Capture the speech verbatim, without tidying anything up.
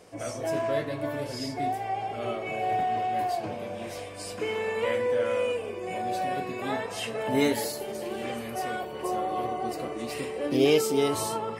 I would say bye. Thank you for the healing teeth. And uh, I wish to make the dream. Yes. Yes, yes.